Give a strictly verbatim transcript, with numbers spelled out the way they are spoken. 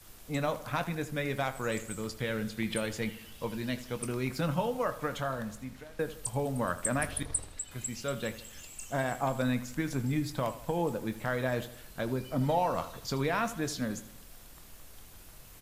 you know, happiness may evaporate for those parents rejoicing over the next couple of weeks when homework returns, the dreaded homework. And actually, because the subject uh, of an exclusive News Talk poll that we've carried out uh, with Amárach. So we asked listeners